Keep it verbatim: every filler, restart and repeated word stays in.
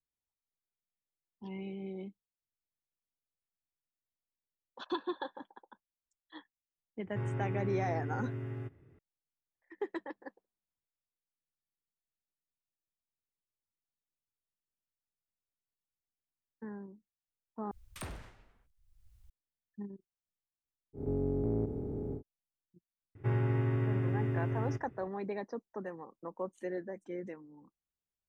へえ。目立ちたがり屋やな。うん。そう。うん。でもなんか楽しかった思い出がちょっとでも残ってるだけでも